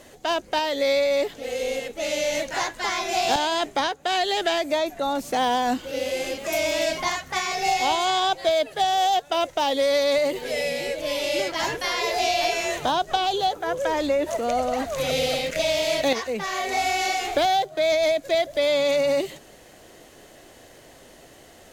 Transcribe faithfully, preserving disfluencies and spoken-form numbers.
Papa-lé, pépé, papa-lé. Ah, papa-lé bagaille comme ça. Pépé, papa-lé. Ah, pépé, papa-lé. Pépé, papa-lé. Papa-lé, papa-lé fort. Pépé, papa-lé. Pépé, pépé.